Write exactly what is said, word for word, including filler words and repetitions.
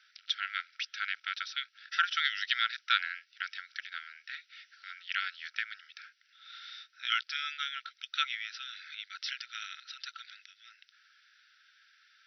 절망, 비탄에 빠져서 하루 종일 울기만 했다는 이런 대목들이 나오는데 그건 이러한 이유 때문입니다. 열등감을 극복하기 위해서 이 마틸드가 선택한 방법은